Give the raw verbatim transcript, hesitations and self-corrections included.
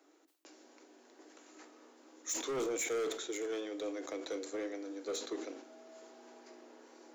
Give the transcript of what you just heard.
что означает к сожалению данный контент временно недоступен?